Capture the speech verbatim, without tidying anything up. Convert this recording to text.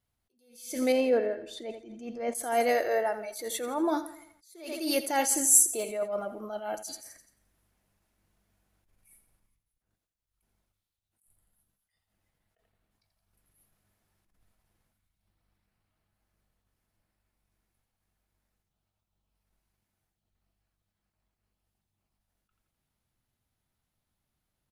geliştirmeye yoruyorum. Sürekli dil vesaire öğrenmeye çalışıyorum ama sürekli yetersiz geliyor bana bunlar artık.